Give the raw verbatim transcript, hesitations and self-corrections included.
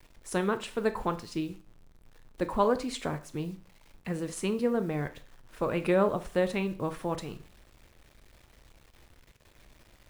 So much for the quantity. The quality strikes me as of singular merit for a girl of thirteen or fourteen.